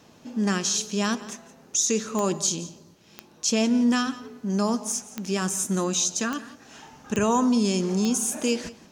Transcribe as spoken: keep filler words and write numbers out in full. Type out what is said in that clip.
na świat przychodzi. Ciemna noc w jasnościach promienistych